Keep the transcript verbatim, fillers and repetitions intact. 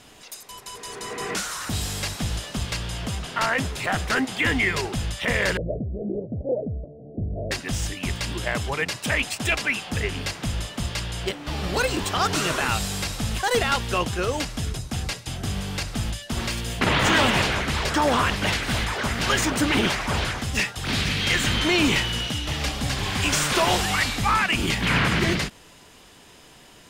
I'm Captain Ginyu, head of the Ginyu Force. Time to see if you have what it takes to beat me. Yeah, what are you talking about? Cut it out, Goku! Brilliant! Go on! Listen to me! It's me! He stole my body!